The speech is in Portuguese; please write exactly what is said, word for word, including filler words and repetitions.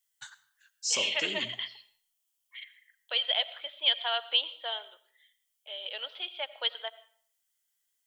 Solta aí. Pois é, é porque assim, eu tava pensando, é, eu não sei se é coisa da